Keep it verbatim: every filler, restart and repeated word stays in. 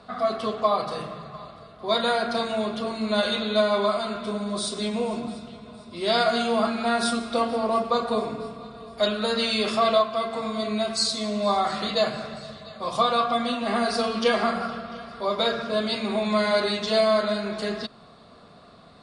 حق تقاته ولا تموتن إلا وأنتم مسلمون. يا أيها الناس اتقوا ربكم الذي خلقكم من نفس واحدة وخلق منها زوجها وبث منهما رجالا كثيرا